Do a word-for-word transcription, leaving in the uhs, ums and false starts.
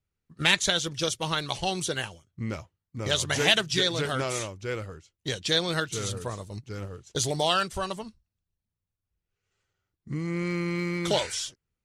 Max has him just behind Mahomes and Allen. No. No, he has no. him ahead J- of Jalen J- Hurts. No, no, no. Jalen Hurts. Yeah, Jalen Hurts Jalen is in Hurts. front of him. Jalen Hurts. Is Lamar in front of him? Mm, Close.